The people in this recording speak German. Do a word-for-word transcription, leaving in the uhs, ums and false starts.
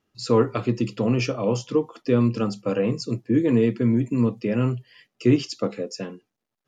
soll architektonischer Ausdruck der um Transparenz und Bürgernähe bemühten modernen Gerichtsbarkeit sein.